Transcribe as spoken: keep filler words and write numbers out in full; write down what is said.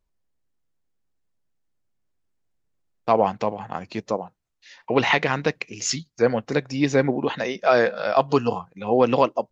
طبعا طبعا اكيد طبعا. اول حاجه عندك السي، زي ما قلت لك، دي زي ما بيقولوا احنا ايه، آه، آه، اب اللغه، اللي هو اللغه الاب.